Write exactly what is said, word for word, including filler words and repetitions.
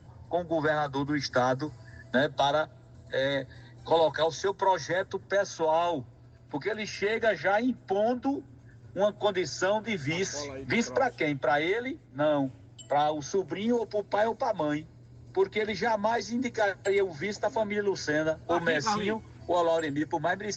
com o governador do estado, né, para é, colocar o seu projeto pessoal, porque ele chega já impondo uma condição de vice. Vice para quem? Para ele? Não. Para o sobrinho, ou para o pai, ou para a mãe. Porque ele jamais indicaria o vice da família Lucena, ou Messinho, ou a Lauremir, por mais